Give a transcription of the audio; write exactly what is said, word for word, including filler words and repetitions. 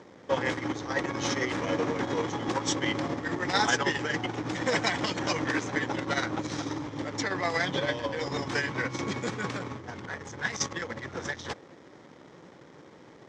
Well, he was hiding in the shade, by the way, folks. We weren't speeding. We were not I speeding. I don't think. I don't know if we were speeding or not. That turbo engine oh. actually did a little dangerous. It's a nice feel when you get those extra